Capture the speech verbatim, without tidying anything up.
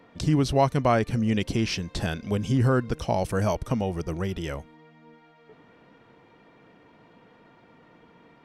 He was walking by a communication tent when he heard the call for help come over the radio.